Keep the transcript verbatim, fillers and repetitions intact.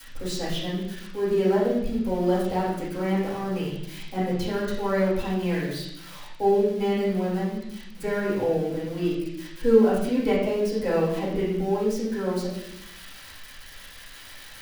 procession were the eleven people left out of the Grand Army and the territorial pioneers, old men and women, very old and weak, who a few decades ago had been boys and girls of